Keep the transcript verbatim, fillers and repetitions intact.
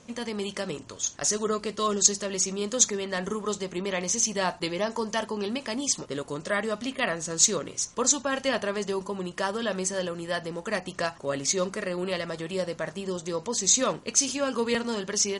venta de medicamentos. Aseguró que todos los establecimientos que vendan rubros de primera necesidad deberán contar con el mecanismo, de lo contrario aplicarán sanciones. Por su parte, a través de un comunicado, la Mesa de la Unidad Democrática, coalición que reúne a la mayoría de partidos de oposición, exigió al gobierno del presidente